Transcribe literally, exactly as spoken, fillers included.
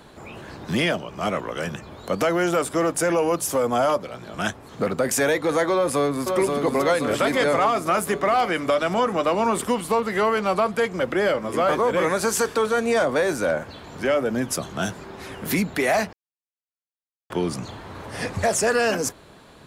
Nijamo, naravno, blagajne. Pa tako već da skoro celo vodstvo je na Jadranu, ne? Dobro, tak si rekao zagoda sa sklupsko blagajne. Tak je prazno, jaz ti pravim, da ne moramo, da moramo skup stopiti ovi na dan tekme, prijev, nazaj. Pa dobro, no se se to za nija veze. Zjadenico, ne? Vi pje? Pozno. Ja se res.